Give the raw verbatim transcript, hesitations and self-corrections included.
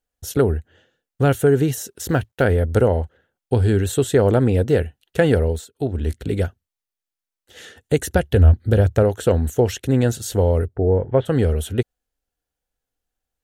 känslor, varför viss smärta är bra och hur sociala medier kan göra oss olyckliga. Experterna berättar också om forskningens svar på vad som gör oss lyckliga.